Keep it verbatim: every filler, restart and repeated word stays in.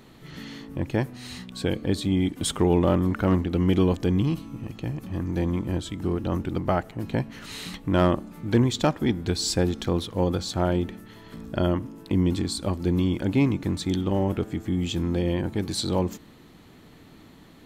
Okay, so as you scroll down, coming to the middle of the knee, okay, and then you, as you go down to the back, okay. Now then we start with the sagittals or the side um, images of the knee. Again, you can see a lot of effusion there. Okay, this is all